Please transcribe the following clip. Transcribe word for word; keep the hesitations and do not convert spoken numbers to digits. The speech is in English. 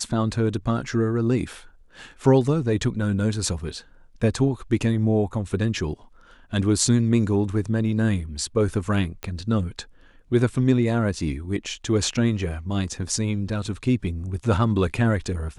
found her departure a relief, for although they took no notice of it, their talk became more confidential, and was soon mingled with many names, both of rank and note, with a familiarity which to a stranger might have seemed out of keeping with the humbler character of